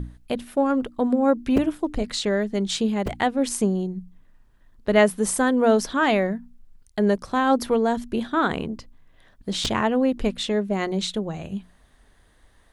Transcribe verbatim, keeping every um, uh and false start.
It formed a more beautiful picture than she had ever seen. But as the sun rose higher, and the clouds were left behind, the shadowy picture vanished away.